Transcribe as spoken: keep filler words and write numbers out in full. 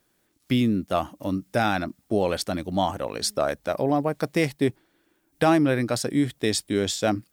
pinta on tämän puolesta niin kuin mahdollista. Että ollaan vaikka tehty Daimlerin kanssa yhteistyössä